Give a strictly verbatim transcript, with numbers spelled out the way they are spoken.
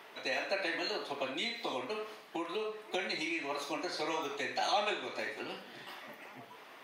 ಮತ್ತು ಅಂಥ ಟೈಮಲ್ಲಿ ಒಂದು ಸ್ವಲ್ಪ ನೀರು ತೊಗೊಂಡು ಕುಡಿದು ಕಣ್ಣು ಹೀಗೆ ಒರೆಸ್ಕೊಂಡ್ರೆ ಸರೋಗುತ್ತೆ ಅಂತ ಆಮೇಲೆ ಗೊತ್ತಾಯ್ತಲ್ಲ.